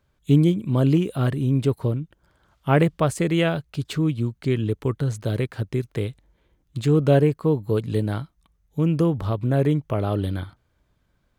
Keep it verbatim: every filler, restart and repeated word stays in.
ᱤᱧᱤᱡ ᱢᱟᱹᱞᱤ ᱟᱨ ᱤᱧ ᱡᱚᱠᱷᱚᱱ ᱟᱰᱮᱯᱟᱥᱮ ᱨᱮᱭᱟᱜ ᱠᱤᱪᱷᱩ ᱤᱭᱩᱠᱮᱞᱤᱯᱴᱟᱥ ᱫᱟᱨᱮ ᱠᱷᱟᱹᱛᱤᱨᱛᱮ ᱡᱚ ᱫᱟᱨᱮ ᱠᱚ ᱜᱚᱡ ᱞᱮᱱᱟ ᱩᱱᱫᱚ ᱵᱷᱟᱵᱽᱱᱟ ᱨᱮᱧ ᱯᱟᱲᱟᱣ ᱞᱮᱱᱟ ᱾